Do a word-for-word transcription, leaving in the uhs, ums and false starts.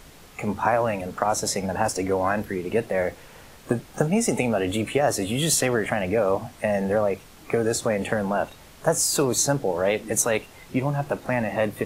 compiling and processing that has to go on for you to get there. The, the amazing thing about a G P S is you just say where you're trying to go, and they're like, go this way and turn left. That's so simple, right? It's like you don't have to plan ahead